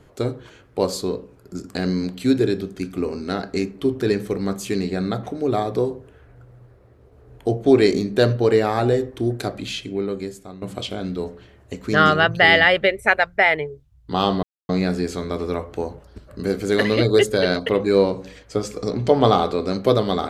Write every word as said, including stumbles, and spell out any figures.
posso ehm, chiudere tutti i clone e tutte le informazioni che hanno accumulato, oppure in tempo reale tu capisci quello che stanno facendo e quindi No, non vabbè, ti... l'hai pensata bene. Mamma mia, sì, sono andato troppo. Beh, secondo me questo è proprio... sono sta- un po' malato, un po' da malati.